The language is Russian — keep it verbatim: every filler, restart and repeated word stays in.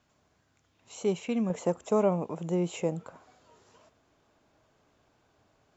все фильмы с актером вдовиченко